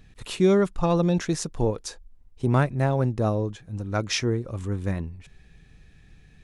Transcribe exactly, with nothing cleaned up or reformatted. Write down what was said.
secure of parliamentary support, he might now indulge in the luxury of revenge.